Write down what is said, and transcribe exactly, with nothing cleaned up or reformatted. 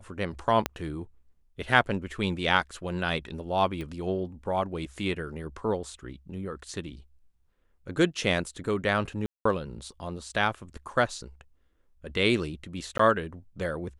offered impromptu. It happened between the acts one night in the lobby of the old Broadway Theater near Pearl Street, New York City. A good chance to go down to New Orleans on the staff of the Crescent, a daily to be started there with